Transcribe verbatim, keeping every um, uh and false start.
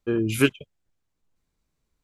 Et je vais